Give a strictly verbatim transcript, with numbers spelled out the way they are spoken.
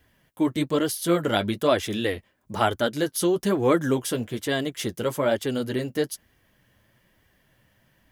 कोटी परस चड राबितो आशिल्ले, भारतांतले चवथे व्हड लोकसंख्येचे आनी क्षेत्रफळाचे नदरेन ते